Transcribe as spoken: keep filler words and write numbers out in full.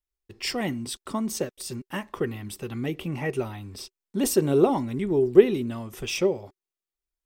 the trends, concepts and acronyms that are making headlines. Listen along and you will really know for sure.